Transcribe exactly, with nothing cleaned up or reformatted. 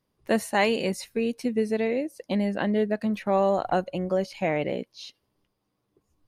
The site is free to visitors and is under the control of English Heritage.